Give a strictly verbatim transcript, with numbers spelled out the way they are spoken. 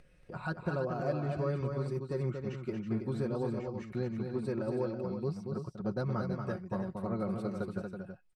حتى لو اقل شويه من الجزء التاني مش مشكله، من الجزء الاول مش مشكله، من الجزء الاول كان بص انا كنت بدمع من الضحك وانا بتفرج على المسلسل ده.